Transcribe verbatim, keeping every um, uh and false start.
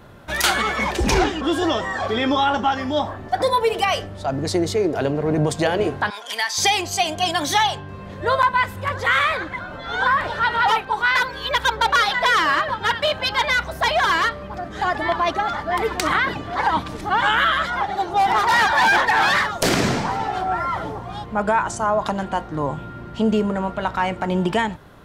Susunod, pili mo kakalabanin mo. Ba't mo binigay? Sabi kasi ni Shane, alam na rin ni Boss Johnny. Tangina, Shane! Shane kayo ng Shane! Lumabas ka dyan! Ay, kamalik ko ka! Tangina kang babae ka, ha? Napipiga na ako sa'yo, ha? Tado babae ka? Balik mo, ha? Ano? Mag-aasawa ka ng tatlo. Hindi mo naman pala kayang panindigan.